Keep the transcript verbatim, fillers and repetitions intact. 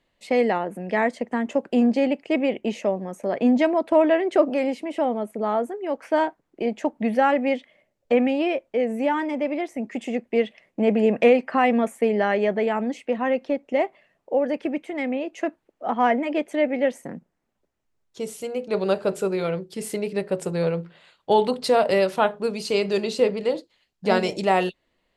Şey lazım, gerçekten çok incelikli bir iş olması lazım. İnce motorların çok gelişmiş olması lazım. Yoksa e, çok güzel bir emeği e, ziyan edebilirsin. Küçücük bir ne bileyim el kaymasıyla ya da yanlış bir hareketle oradaki bütün emeği çöp haline getirebilirsin. Kesinlikle buna katılıyorum. Kesinlikle katılıyorum. Oldukça e, farklı bir şeye dönüşebilir. Yani Evet. ilerle